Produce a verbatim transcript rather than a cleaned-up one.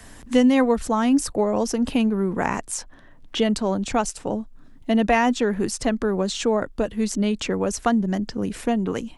Then there were flying squirrels and kangaroo rats, gentle and trustful, and a badger whose temper was short but whose nature was fundamentally friendly.